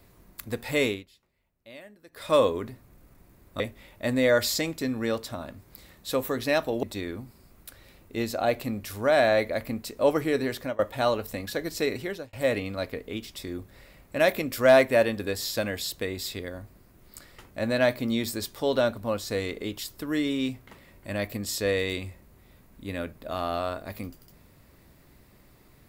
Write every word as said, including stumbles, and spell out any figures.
the page and the code, okay, and they are synced in real time. So for example, what I do is I can drag, I can, t over here there's kind of our palette of things. So I could say here's a heading like a H two, and I can drag that into this center space here. And then I can use this pull down component, say H three, and I can say, you know, uh, I can